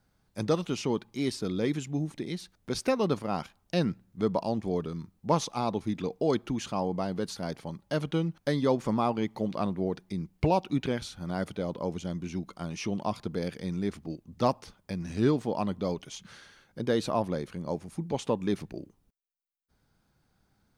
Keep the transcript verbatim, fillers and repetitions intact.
En dat het een soort eerste levensbehoefte is? We stellen de vraag en we beantwoorden hem. Was Adolf Hitler ooit toeschouwer bij een wedstrijd van Everton? En Joop van Maurik komt aan het woord in plat Utrechts. En hij vertelt over zijn bezoek aan John Achterberg in Liverpool. Dat en heel veel anekdotes. En deze aflevering over voetbalstad Liverpool.